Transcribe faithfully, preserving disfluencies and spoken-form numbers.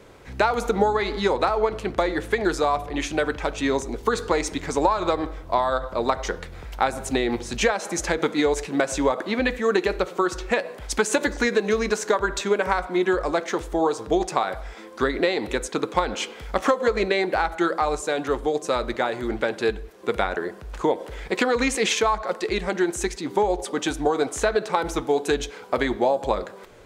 That was the moray eel. That one can bite your fingers off, and you should never touch eels in the first place because a lot of them are electric. As its name suggests, these type of eels can mess you up even if you were to get the first hit. Specifically the newly discovered two and a half meter Electrophorus volti. Great name, gets to the punch. Appropriately named after Alessandro Volta, the guy who invented the battery. Cool. It can release a shock up to eight hundred sixty volts, which is more than seven times the voltage of a wall plug.